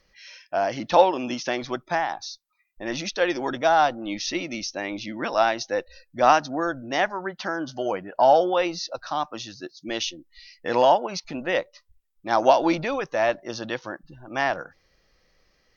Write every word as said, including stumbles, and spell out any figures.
Uh, he told them these things would pass. And as you study the Word of God and you see these things, you realize that God's Word never returns void. It always accomplishes its mission. It'll always convict. Now, what we do with that is a different matter.